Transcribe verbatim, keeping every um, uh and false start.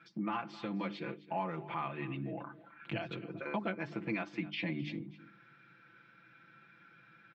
not so much an autopilot anymore. Gotcha. So that, okay. That's the thing I see changing.